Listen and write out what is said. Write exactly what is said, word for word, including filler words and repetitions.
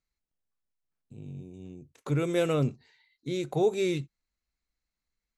음, 그러면은 이 고기